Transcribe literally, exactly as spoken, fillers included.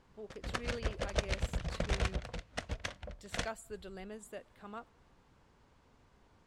book. It's really, I guess, to discuss the dilemmas that come up